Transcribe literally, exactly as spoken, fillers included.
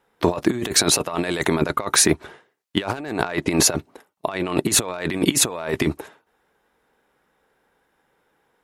tuhatyhdeksänsataaneljäkymmentäkaksi ja hänen äitinsä, Ainon isoäidin isoäiti,